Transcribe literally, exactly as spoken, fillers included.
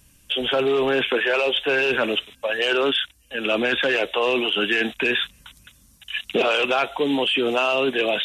Un saludo muy especial a ustedes, a los compañeros en la mesa y a todos los oyentes. La verdad, conmocionado y devastado